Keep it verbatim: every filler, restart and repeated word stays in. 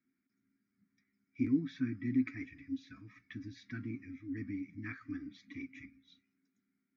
He also dedicated himself to the study of Rebbe Nachman's teachings.